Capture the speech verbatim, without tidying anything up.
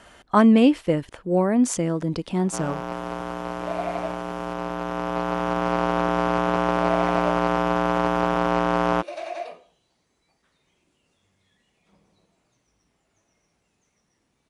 On May fifth, Warren sailed into Canso.